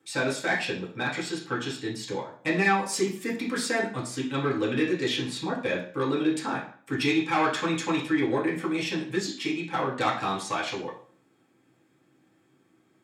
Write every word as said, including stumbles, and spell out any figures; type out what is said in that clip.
satisfaction with mattresses purchased in-store. And now, save fifty percent on Sleep Number Limited Edition Smart Bed for a limited time. For J D Power twenty twenty-three award information, visit j d power dot com slash award.